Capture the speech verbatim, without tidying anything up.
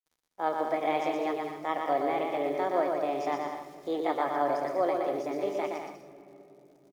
Alkuperäisen ja tarkoin määritellyn tavoitteensa hintavakaudesta huolehtimisen lisäksi